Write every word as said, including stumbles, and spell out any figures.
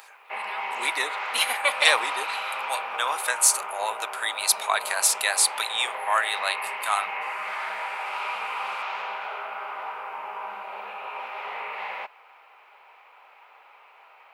We did. Yeah, we did. Well, no offense to all of the previous podcast guests, but you've already, like, gone...